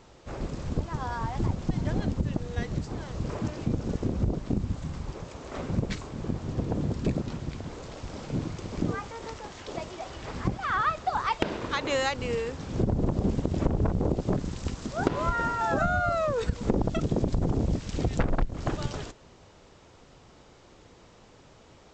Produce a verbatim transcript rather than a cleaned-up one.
Ada, ada.